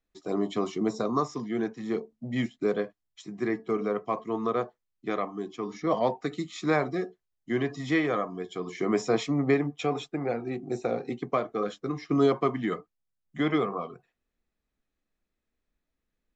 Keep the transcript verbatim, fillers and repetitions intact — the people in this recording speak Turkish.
göstermeye çalışıyor. Mesela nasıl yönetici bir üstlere, işte direktörlere, patronlara yaranmaya çalışıyor. Alttaki kişiler de yöneticiye yaranmaya çalışıyor. Mesela şimdi benim çalıştığım yerde mesela ekip arkadaşlarım şunu yapabiliyor. Görüyorum abi.